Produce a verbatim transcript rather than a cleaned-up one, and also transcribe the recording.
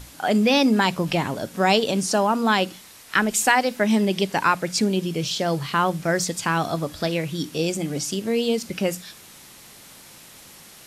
and then Michael Gallup, right? And so I'm like, I'm excited for him to get the opportunity to show how versatile of a player he is and receiver he is, because